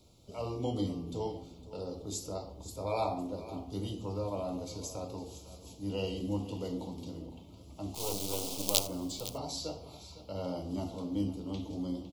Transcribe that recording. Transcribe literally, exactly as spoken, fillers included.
al momento eh, questa, questa valanga, che il pericolo della valanga sia stato, direi, molto ben contenuto. Ancora il livello di guardia non si abbassa, eh, naturalmente noi come